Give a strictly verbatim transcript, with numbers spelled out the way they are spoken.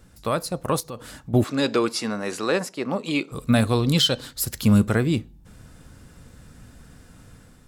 ситуація, просто був недооцінений Зеленський, ну і найголовніше, все-таки ми праві.